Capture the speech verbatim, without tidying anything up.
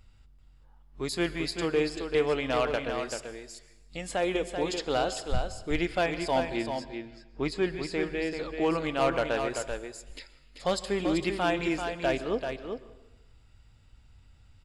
which will be stored as table in our database. Inside a post class, we define some fields, which will be saved as a column in our database. First field we define is title.